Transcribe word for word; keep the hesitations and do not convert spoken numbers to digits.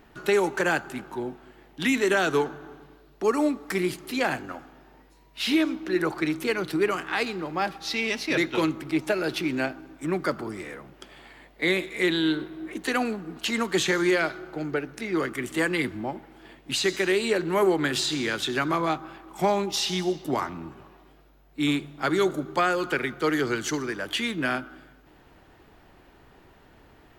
teocrático liderado por un cristiano. Siempre los cristianos estuvieron ahí nomás sí, es de conquistar la China y nunca pudieron. Eh, el, este era un chino que se había convertido al cristianismo y se creía el nuevo Mesías, se llamaba Hong Xiuquan y había ocupado territorios del sur de la China.